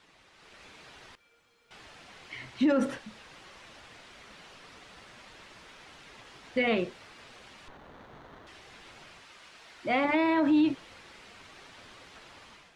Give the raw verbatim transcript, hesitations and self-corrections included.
Justo. Sei. É horrível.